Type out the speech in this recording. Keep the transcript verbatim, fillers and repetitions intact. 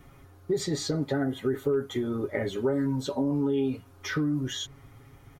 This is sometimes referred to as Wren's only true source.